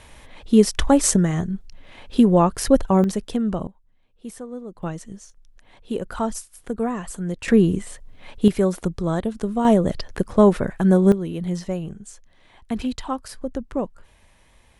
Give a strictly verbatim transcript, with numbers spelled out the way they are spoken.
He is twice a man. He walks with arms akimbo. He soliloquizes. He accosts the grass and the trees. He feels the blood of the violet, the clover, and the lily in his veins. And he talks with the brook.